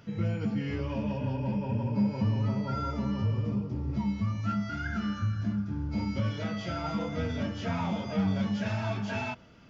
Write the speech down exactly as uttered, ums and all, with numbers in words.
perdió. Bella ciao, bella ciao, bella ciao, ciao.